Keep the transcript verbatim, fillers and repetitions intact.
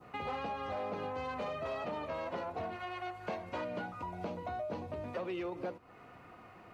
कवियों का